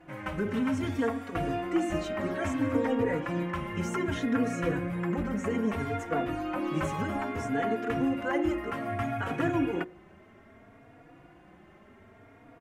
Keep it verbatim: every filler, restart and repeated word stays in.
Вы привезете оттуда тысячи прекрасных фотографий, и все ваши друзья будут завидовать вам, ведь вы узнали другую планету. А дорогу